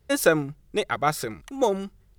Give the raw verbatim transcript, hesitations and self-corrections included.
nsɛm ne abasɛm. Mmom,